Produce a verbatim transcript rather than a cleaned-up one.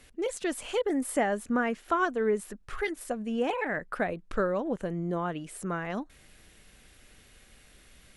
"Mistress Hibbins says my father is the Prince of the Air," cried Pearl with a naughty smile.